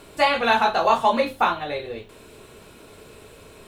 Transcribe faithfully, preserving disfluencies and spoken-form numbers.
แจ้งไปแล้วครับแต่ว่าเขาไม่ฟังอะไรเลย